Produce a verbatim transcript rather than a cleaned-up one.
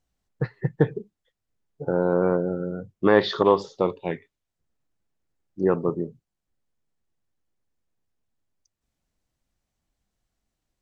آه ماشي خلاص اخترت حاجة. يلا بينا.